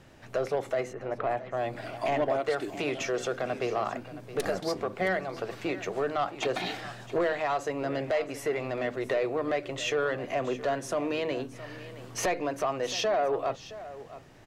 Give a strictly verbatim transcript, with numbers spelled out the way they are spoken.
those little faces in the classroom and what their futures are going to be like. Because we're preparing them for the future. We're not just warehousing them and babysitting them every day. We're making sure, and, and we've done so many segments on this show of